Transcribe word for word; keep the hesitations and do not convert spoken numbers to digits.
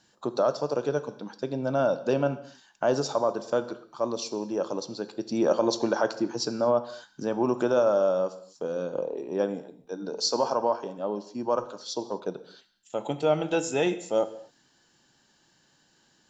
كنت قعدت فترة كده كنت محتاج إن أنا دايمًا عايز أصحى بعد الفجر، أخلّص شغلي، أخلّص مذاكرتي، أخلّص كل حاجتي، بحيث إن هو زي ما بيقولوا كده في يعني ال الصباح رباح يعني أو في بركة في الصبح وكده. فكنت باعمل ده إزاي؟ ف